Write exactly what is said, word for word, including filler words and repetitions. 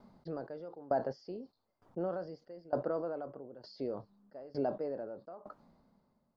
El que jo combat ací no resisteix la prova de la progressió, que és la pedra de toc